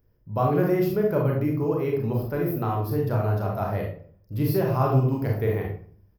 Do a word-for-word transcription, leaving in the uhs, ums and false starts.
بنگلہ دیش میں کبڈی کو ایک مختلف نام سے جانا جاتا ہے جسے ہادودو کہتے ہیں۔